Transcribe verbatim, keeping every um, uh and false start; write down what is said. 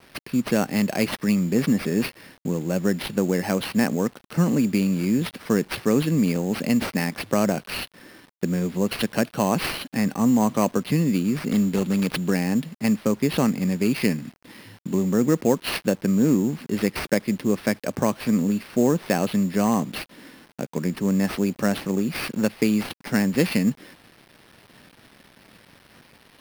pizza and ice cream businesses will leverage the warehouse network currently being used for its frozen meals and snacks products. The move looks to cut costs and unlock opportunities in building its brand and focus on innovation. Bloomberg reports that the move is expected to affect approximately four thousand jobs. According to a Nestle press release, the phased transition